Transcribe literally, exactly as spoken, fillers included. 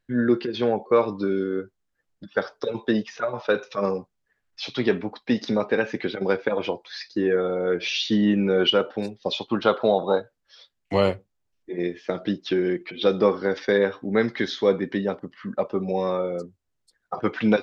eu l'occasion encore de, de faire tant de pays que ça, en fait. Enfin, surtout qu'il y a beaucoup de pays qui m'intéressent et que j'aimerais faire, genre tout ce qui est euh, Chine, Japon, enfin surtout le Japon en vrai. Ouais. Et c'est un pays que, que j'adorerais faire, ou même que ce soit des pays un peu plus, un peu moins, euh, un peu plus